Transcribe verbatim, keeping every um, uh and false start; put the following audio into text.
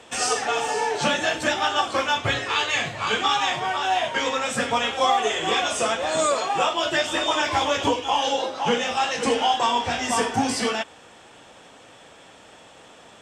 Je vais te faire un homme qu'on appelle Anne. Le manet. Mais vous connaissez qu'on est wordé. You understand? La montée, c'est mon acaboué tout en haut. Je l'ai râlé tout en bas. On dit c'est pousse sur la.